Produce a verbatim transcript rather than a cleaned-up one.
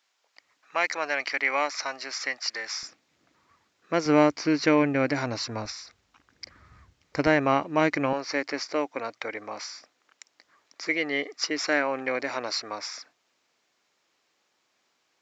マイクまでの距離はさんじゅっセンチです。まずは通常音量で話します。ただいまマイクの音声テストを行っております。次に小さい音量で話します。